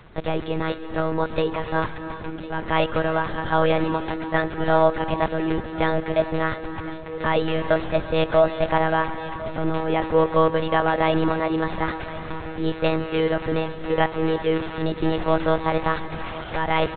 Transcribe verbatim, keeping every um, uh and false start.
なきゃいけないと思っていたさ。若い頃は母親にもたくさん苦労をかけたというジャンクですが、俳優として成功してからは、その親孝行ぶりが話題にもなりました。にせんじゅうろくねんくがつにじゅうしちにちに放送された、笑い